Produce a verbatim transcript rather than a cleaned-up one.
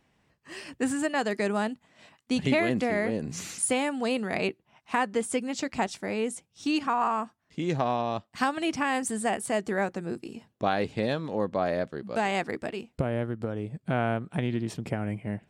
This is another good one. The he character, wins, wins. Sam Wainwright, had the signature catchphrase, hee-haw. Hee-haw. How many times is that said throughout the movie? By him or by everybody? By everybody. By everybody. Um, I need to do some counting here.